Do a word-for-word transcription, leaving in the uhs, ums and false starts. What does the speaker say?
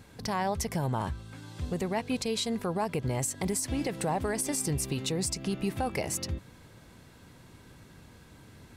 Tile Tacoma. With a reputation for ruggedness and a suite of driver assistance features to keep you focused,